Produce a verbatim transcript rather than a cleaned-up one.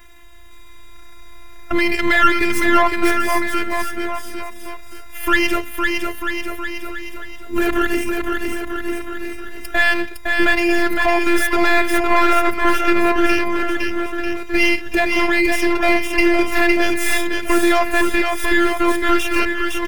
I mean, Americans, freedom, freedom, freedom, freedom, liberty, liberty, liberty, liberty, and many impose the mankind of liberty, the Declaration of Independence for the authentic spiritual version